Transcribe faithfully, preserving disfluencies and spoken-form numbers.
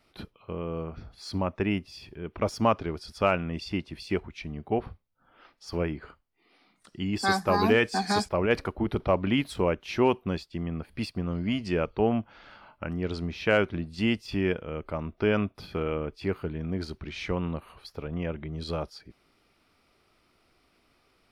э, смотреть, просматривать социальные сети всех учеников своих и составлять, ага, ага. составлять какую-то таблицу, отчетность именно в письменном виде о том, не размещают ли дети э, контент э, тех или иных запрещенных в стране организаций.